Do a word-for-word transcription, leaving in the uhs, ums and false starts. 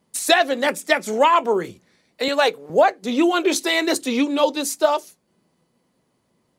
Seven, that's that's robbery. And you're like, what? Do you understand this? Do you know this stuff?